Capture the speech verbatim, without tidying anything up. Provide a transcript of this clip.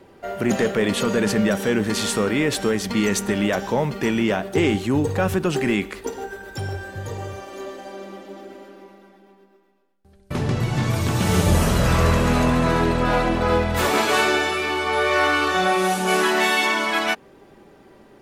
Βρείτε περισσότερες ενδιαφέρουσες ιστορίες στο sbs.com.au κάθετος Greek.